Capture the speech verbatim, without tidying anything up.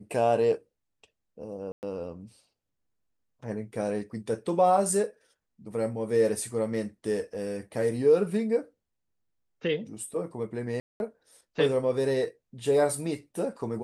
elencare, eh, a elencare il quintetto base. Dovremmo avere sicuramente eh, Kyrie Irving, Sì, giusto? Come playmaker. Poi sì, dovremmo avere J R. Smith come